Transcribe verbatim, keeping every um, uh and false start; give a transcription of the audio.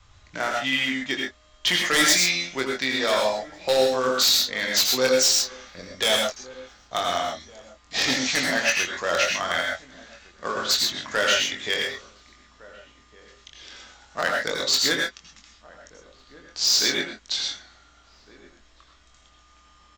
Now, if you get too crazy with the uh, holds and splits and depth, um, you can actually crash Maya, or excuse me, crash U K. Alright, that looks good. Save it.